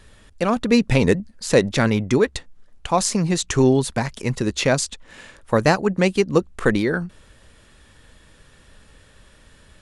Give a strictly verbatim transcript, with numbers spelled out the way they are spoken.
"It ought to be painted," said Johnny Dooit, tossing his tools back into the chest, "for that would make it look prettier."